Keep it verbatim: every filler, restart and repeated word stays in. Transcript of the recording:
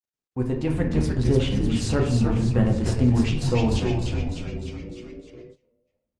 with a different disposition, you certainly would have been a distinguished soldier.